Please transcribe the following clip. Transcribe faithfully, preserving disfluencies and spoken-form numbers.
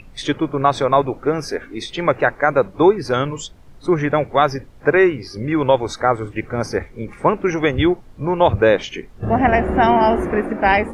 Instituto Nacional do Câncer estima que a cada dois anos surgirão quase três mil novos casos de câncer infanto-juvenil no Nordeste. Com relação aos principais